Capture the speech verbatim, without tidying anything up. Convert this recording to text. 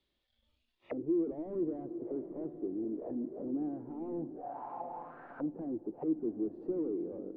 And he would always ask the first question, and, and no matter how sometimes the papers were silly or